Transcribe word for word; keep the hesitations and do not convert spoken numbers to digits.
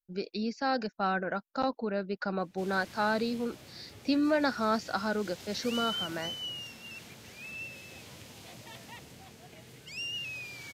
ވި ޢީސާގެ ފާޑު ރައްކާކުރެއްވި ކަމަށް ބުނާ ތާރީޚުން ތިންވަނަ ހާސް އަހަރުގެ ފެށުމާ ހަމައިން